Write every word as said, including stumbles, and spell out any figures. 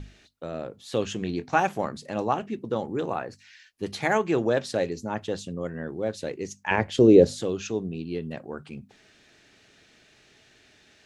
uh, social media platforms. And a lot of people don't realize the Tarot Guild website is not just an ordinary website. It's actually a social media networking